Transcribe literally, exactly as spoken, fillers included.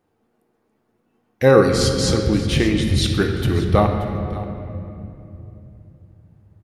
Ares simply changed the script to adopt it.